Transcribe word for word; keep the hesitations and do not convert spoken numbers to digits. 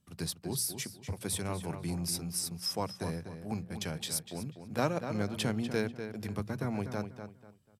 de spus și profesional vorbind sunt, sunt foarte bun pe ceea ce spun, dar îmi aduce aminte, din păcate am uitat